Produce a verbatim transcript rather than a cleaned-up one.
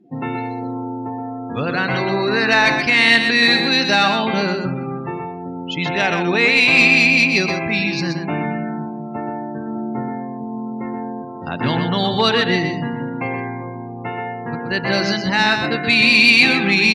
but I know that I can't live without her. She's got a way of pleasing. I don't know what it is, but there doesn't have to be a reason.